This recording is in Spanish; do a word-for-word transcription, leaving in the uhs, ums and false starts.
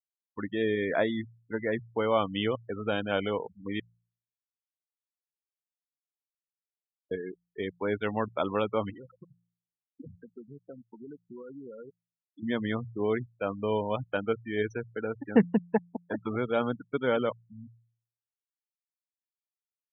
porque hay, creo que hay fuego amigo, eso también es algo muy eh, eh, puede ser mortal para tu amigo. Entonces tampoco le pudo ayudar. Y mi amigo estuvo gritando bastante así de desesperación. Entonces realmente te regala